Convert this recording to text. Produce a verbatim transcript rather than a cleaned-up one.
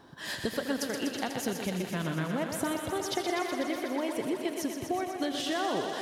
The footnotes for each episode can be found on our website. Plus, check it out for the different ways that you can support the show.